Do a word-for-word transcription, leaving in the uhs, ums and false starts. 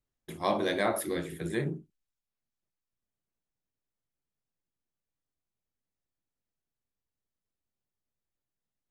Hobby legal que você gosta de fazer?